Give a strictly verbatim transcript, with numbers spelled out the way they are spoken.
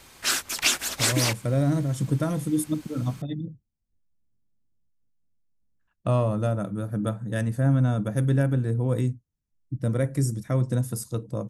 اه فلا لا، انا عشان كنت اعمل فلوس مثلا او حاجه. اه لا لا بحبها يعني، فاهم، انا بحب اللعبه اللي هو ايه، انت مركز بتحاول تنفذ خطه،